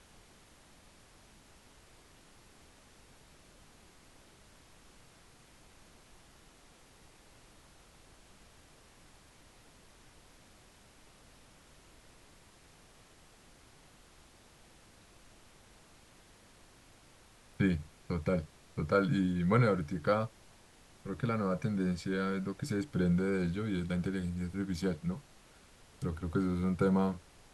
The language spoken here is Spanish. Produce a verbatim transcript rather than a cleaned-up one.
Sí, total, total. Y bueno, ahorita creo que la nueva tendencia es lo que se desprende de ello y es la inteligencia artificial, ¿no? Pero creo que eso es un tema